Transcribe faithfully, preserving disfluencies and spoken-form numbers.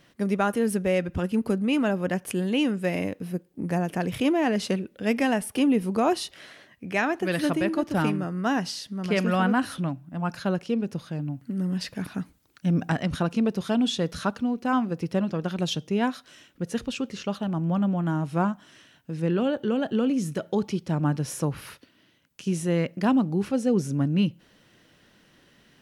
גם דיברתי על זה בפרקים קודמים, על עבודת צללים, וגם התהליכים האלה של רגע להסכים לפגוש, גם את הצדדים בתוכים, ממש, ממש. כי הם לא אנחנו, הם רק חלקים בתוכנו. ממש ככה. הם, הם חלקים בתוכנו שהדחקנו אותם, ותיתנו אותם מתחת לשטיח, וצריך פשוט לשלוח להם המון המון אהבה, ולא לא, לא להזדהות איתם עד הסוף. כי זה, גם הגוף הזה הוא זמני.